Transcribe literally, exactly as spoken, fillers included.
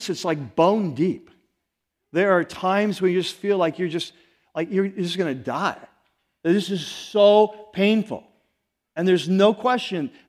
it's like bone deep. There are times when you just feel like you're just like you're just going to die. This is so painful. And there's no question